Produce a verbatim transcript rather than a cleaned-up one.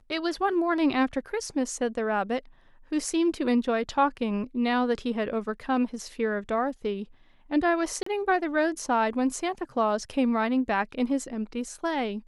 "It was one morning after Christmas," said the rabbit, who seemed to enjoy talking now that he had overcome his fear of Dorothy, "and I was sitting by the roadside when Santa Claus came riding back in his empty sleigh.